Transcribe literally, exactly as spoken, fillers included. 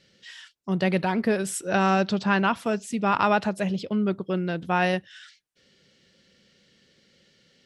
Und der Gedanke ist äh, total nachvollziehbar, aber tatsächlich unbegründet, weil